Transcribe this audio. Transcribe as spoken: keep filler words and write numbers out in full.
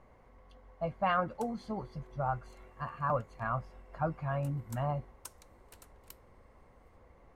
They found all sorts of drugs at Howard's house: cocaine, meth.